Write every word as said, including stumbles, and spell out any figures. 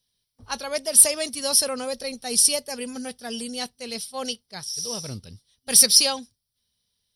a través del seis dos dos, cero nueve tres siete abrimos nuestras líneas telefónicas. ¿Qué tú vas a preguntar? Percepción.